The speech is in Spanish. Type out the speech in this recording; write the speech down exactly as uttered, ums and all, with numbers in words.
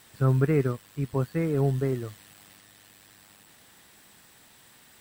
Sombrero y posee un velo.